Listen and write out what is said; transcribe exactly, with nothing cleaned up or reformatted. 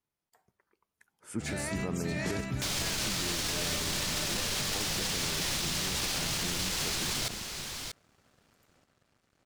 Successivamente